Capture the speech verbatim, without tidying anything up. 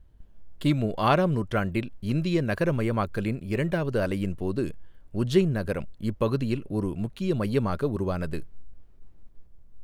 கிமு ஆறாம் நூற்றாண்டில் இந்திய நகரமயமாக்கலின் இரண்டாவது அலையின் போது உஜ்ஜைன் நகரம் இப்பகுதியில் ஒரு முக்கிய மையமாக உருவானது.